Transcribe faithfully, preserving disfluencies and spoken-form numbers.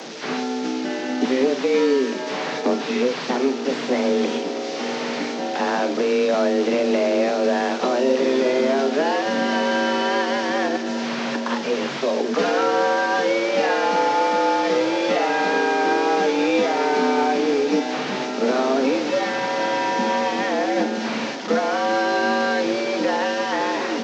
Du vil at vi stemte seg. Jeg blir aldri lei av deg, aldri lei av deg. Jeg er så glad i deg, glad i deg, glad i deg.